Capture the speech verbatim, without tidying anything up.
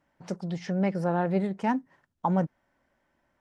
mantıklı düşünmek zarar verirken ama